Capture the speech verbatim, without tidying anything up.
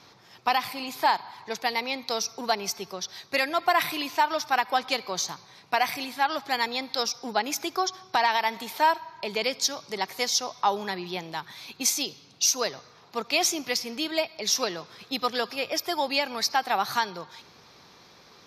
para agilizar los planeamientos urbanísticos, pero no para agilizarlos para cualquier cosa, para agilizar los planeamientos urbanísticos para garantizar el derecho del acceso a una vivienda. Y sí, suelo, porque es imprescindible el suelo y por lo que este Gobierno está trabajando